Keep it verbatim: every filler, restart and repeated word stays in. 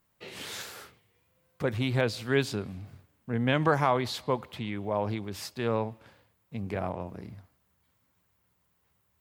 but he has risen. Remember how he spoke to you while he was still in Galilee.